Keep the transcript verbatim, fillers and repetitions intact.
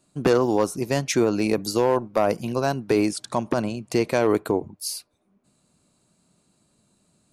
Bill was eventually absorbed by England-based company Decca Records.